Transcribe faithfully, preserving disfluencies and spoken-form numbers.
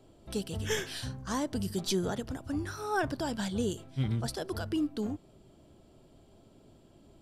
Okay, okay, okay. I pergi kerja, ada penat-penat. Lepas tu I balik. hmm. Lepas tu I buka pintu.